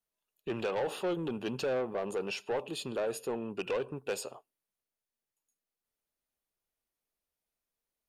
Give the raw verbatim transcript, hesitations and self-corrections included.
Im darauffolgenden Winter waren seine sportlichen Leistungen bedeutend besser.